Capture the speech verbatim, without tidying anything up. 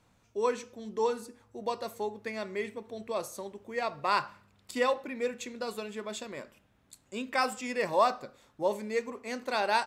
Hoje, com doze, o Botafogo tem a mesma pontuação do Cuiabá, que é o primeiro time da zona de rebaixamento. Em caso de derrota, o Alvinegro entrará